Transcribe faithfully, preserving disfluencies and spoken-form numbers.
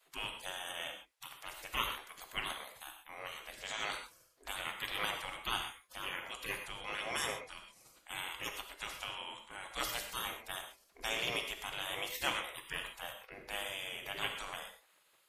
dai limiti per le emissioni di perte dei, degli automezzi.